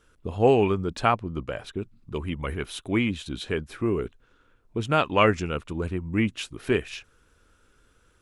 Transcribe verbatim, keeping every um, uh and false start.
The hole in the top of the basket, though he might have squeezed his head through it, was not large enough to let him reach the fish.